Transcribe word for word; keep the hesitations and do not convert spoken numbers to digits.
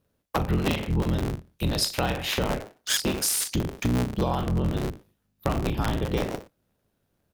A brunette woman in a striped shirt speaks to two blond women from behind a desk.